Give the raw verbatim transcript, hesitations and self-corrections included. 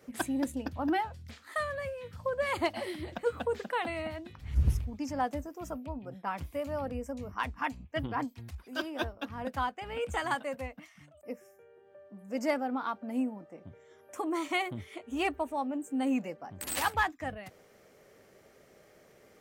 Seriously. और मैं ये खुद है खुद खड़े हैं। स्कूटी चलाते थे तो सबको डांटते हुए और ये सब हट हट हट हड़काते हुए ही चलाते थे। इफ विजय वर्मा आप नहीं होते तो मैं ये परफॉर्मेंस नहीं दे पाती। क्या बात कर रहे हैं।